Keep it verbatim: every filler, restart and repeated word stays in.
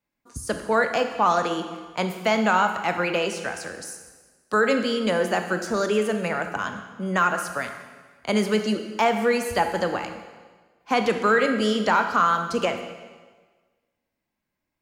support egg quality, and fend off everyday stressors. Bird and Bee knows that fertility is a marathon, not a sprint, and is with you every step of the way. Head to bird and bee dot com to get